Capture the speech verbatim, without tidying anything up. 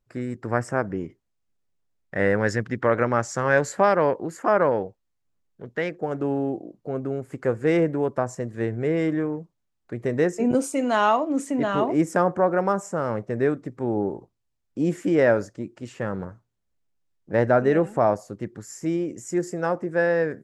que tu vai saber. É, um exemplo de programação é os farol, os farol. Não tem quando, quando um fica verde, o outro acende vermelho. Tu E entendesse? no sinal, no Tipo, sinal, isso é uma programação, entendeu? Tipo, if else, que, que chama. Verdadeiro ou é, falso. Tipo, se, se o sinal tiver